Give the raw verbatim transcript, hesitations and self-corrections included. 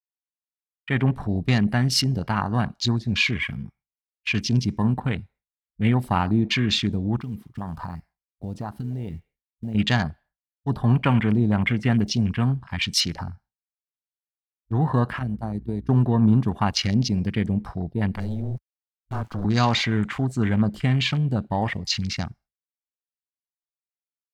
这种普遍担心的大乱究竟是什么？是经济崩溃，没有法律秩序的无政府状态，国家分裂，内战，不同政治力量之间的竞争，还是其他？如何看待对中国民主化前景的这种普遍担忧？那主要是出自人们天生的保守倾向。